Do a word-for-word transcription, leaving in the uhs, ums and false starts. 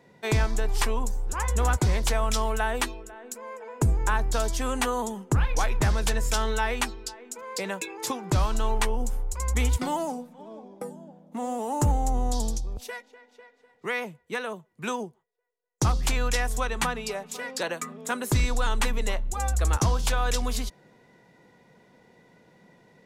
I'm the truth. No, I can't tell no lie. I thought you knew. White diamonds in the sunlight. In a two-door, no roof. Bitch, move. Move. Red, yellow, blue. Uphill, that's where the money at. Got a time to see where I'm living at. Got my old shorty when she